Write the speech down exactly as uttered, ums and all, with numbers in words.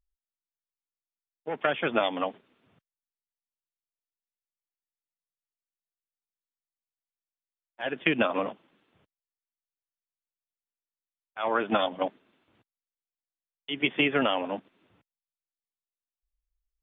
Well, pressure is nominal. Attitude nominal. Power is nominal. P V Cs are nominal.